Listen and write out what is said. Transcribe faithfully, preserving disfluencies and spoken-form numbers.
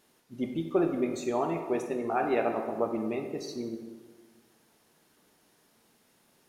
Di piccole dimensioni, questi animali erano probabilmente simili.